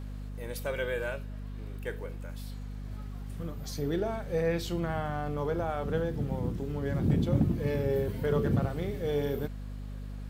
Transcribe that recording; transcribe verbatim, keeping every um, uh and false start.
En esta brevedad, ¿qué cuentas? Bueno, Sibila es una novela breve, como tú muy bien has dicho, eh, pero que para mí... Eh,